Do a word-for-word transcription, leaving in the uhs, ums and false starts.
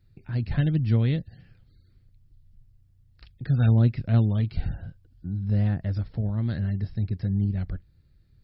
I kind of enjoy it because I like I like that as a forum, and I just think it's a neat opportunity.